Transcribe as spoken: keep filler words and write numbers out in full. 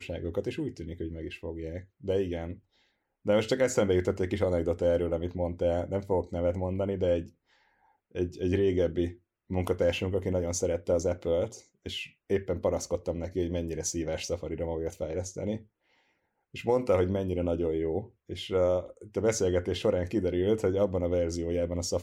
apróságokat, és úgy tűnik, hogy meg is fogják. De igen. De most csak eszembe jutott egy kis anekdota erről, amit mondtál. Nem fogok nevet mondani, de egy, egy, egy régebbi munkatársunk, aki nagyon szerette az Apple-t, és éppen paraszkodtam neki, hogy mennyire szívás Safari-ra magukat fejleszteni. És mondta, hogy mennyire nagyon jó. És a, a beszélgetés során kiderült, hogy abban a verziójában a